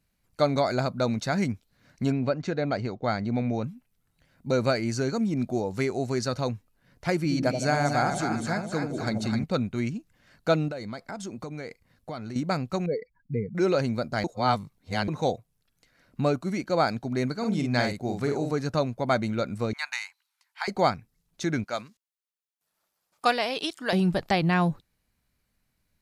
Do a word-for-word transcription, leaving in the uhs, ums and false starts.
còn gọi là hợp đồng trá hình, nhưng vẫn chưa đem lại hiệu quả như mong muốn. Bởi vậy, dưới góc nhìn của vê o vê Giao thông, thay vì đặt ra và áp dụng các công cụ hành chính thuần túy, cần đẩy mạnh áp dụng công nghệ, quản lý bằng công nghệ để đưa loại hình vận tải hòa hiền khuôn khổ. Mời quý vị các bạn cùng đến với góc nhìn này của vê o vê Giao thông qua bài bình luận với nhan đề Hãy quản, chứ đừng cấm. Có lẽ ít loại hình vận tải nào